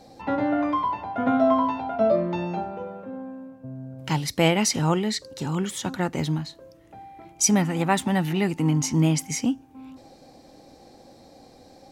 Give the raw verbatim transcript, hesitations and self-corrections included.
Καλησπέρα σε όλες και όλους τους ακροατές μας. Σήμερα θα διαβάσουμε ένα βιβλίο για την ενσυναίσθηση